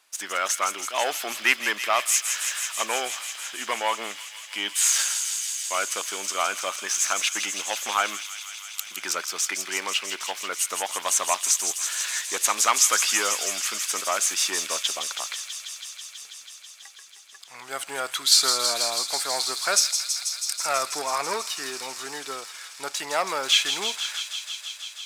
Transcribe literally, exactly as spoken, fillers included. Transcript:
Die war erster Eindruck auf und neben dem Platz. Arnaud, übermorgen geht's weiter für unsere Eintracht. Nächstes Heimspiel gegen Hoffenheim. Wie gesagt, du hast gegen Bremen schon getroffen letzte Woche. Was erwartest du jetzt am Samstag hier um fünfzehn Uhr dreißig hier im Deutsche Bank Park? Bienvenue à tous à la conférence de presse pour Arnaud qui est donc venu de Nottingham chez nous.